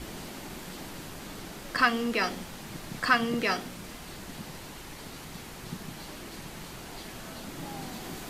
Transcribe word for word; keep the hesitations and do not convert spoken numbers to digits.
강변, 강변.